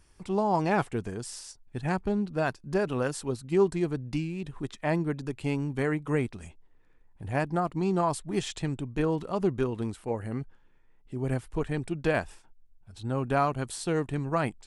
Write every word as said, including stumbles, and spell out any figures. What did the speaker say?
Not long after this, it happened that Daedalus was guilty of a deed which angered the king very greatly, and had not Minos wished him to build other buildings for him, he would have put him to death, and no doubt have served him right.